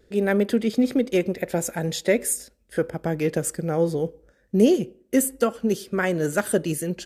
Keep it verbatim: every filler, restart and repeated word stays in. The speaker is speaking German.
Damit du dich nicht mit irgendetwas ansteckst, für Papa gilt das genauso. Nee, ist doch nicht meine Sache, die sind